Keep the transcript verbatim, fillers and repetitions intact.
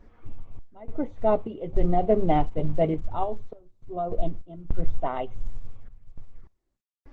Microscopy is another method, but is also slow and imprecise.